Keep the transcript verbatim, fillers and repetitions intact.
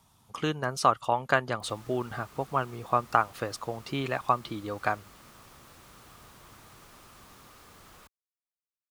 คลื่นนั้นสอดคล้องกันอย่างสมบูรณ์หากพวกมันมีความต่างเฟสคงที่และความถี่เดียวกัน